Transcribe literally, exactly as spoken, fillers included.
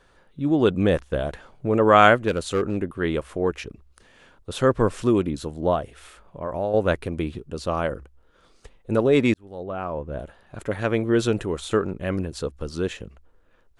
You will admit that, when arrived at a certain degree of fortune, the superfluities of life are all that can be desired, and the ladies will allow that, after having risen to a certain eminence of position,